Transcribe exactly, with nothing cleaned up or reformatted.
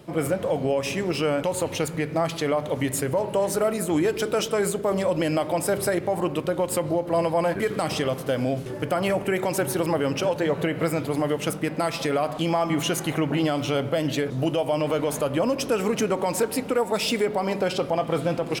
Prezydent ogłosił, że to, co przez piętnaście lat obiecywał, to zrealizuje, czy też to jest zupełnie odmienna koncepcja i powrót do tego, co było planowane piętnaście lat temu. Pytanie, o której koncepcji rozmawiam, czy o tej, o której prezydent rozmawiał przez piętnaście lat i mamił wszystkich lublinian, że będzie budowa nowego stadionu, czy też wrócił do koncepcji, która właściwie, pamięta jeszcze pana prezydenta, proszę